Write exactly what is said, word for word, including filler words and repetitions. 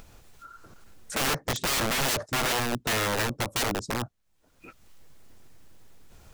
في حاجات تشتغل عليها كتير يعني، انت لو انت فاضي صح؟